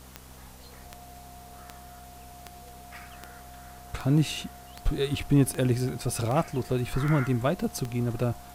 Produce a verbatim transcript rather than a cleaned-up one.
Kann ich... Ich bin jetzt ehrlich gesagt etwas ratlos, Leute. Ich versuche mal an dem weiterzugehen, aber da